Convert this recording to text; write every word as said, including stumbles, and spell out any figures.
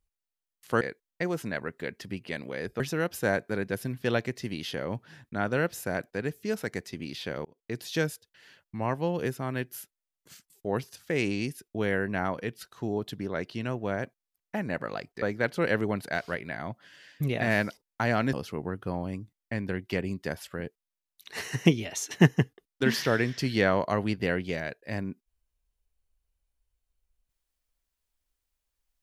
for it. It was never good to begin with. First, they're upset that it doesn't feel like a T V show. Now they're upset that it feels like a T V show. It's just, Marvel is on its fourth phase where now it's cool to be like, you know what? I never liked it. Like, that's where everyone's at right now. Yeah. And I honestly know where we're going, and they're getting desperate. Yes. They're starting to yell, are we there yet? And